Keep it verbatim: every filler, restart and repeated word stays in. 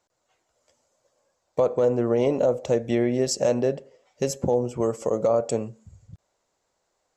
But when the reign of Tiberius ended, his poems were forgotten.